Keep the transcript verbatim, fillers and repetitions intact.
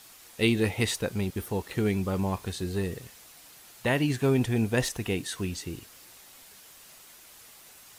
Ada hissed at me before cooing by Marcus's ear. Daddy's going to investigate, sweetie.